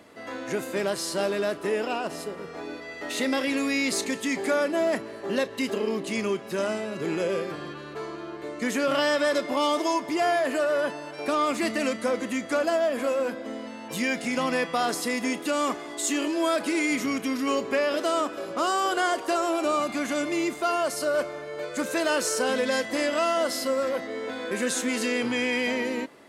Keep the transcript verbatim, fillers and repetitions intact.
Je fais la salle et la terrasse chez Marie-Louise que tu connais, la petite rouquine au teint de lait que je rêvais de prendre au piège quand j'étais le coq du collège. Dieu qu'il en ait passé du temps sur moi qui joue toujours perdant. En attendant que je m'y fasse, je fais la salle et la terrasse et je suis aimé.